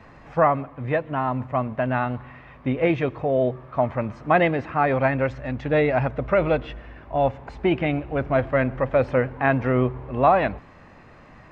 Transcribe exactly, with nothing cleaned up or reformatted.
from Vietnam, from Da Nang, the Asia Call Conference. My name is Hajo Reinders, and today I have the privilege of speaking with my friend Professor Andrew Lyon.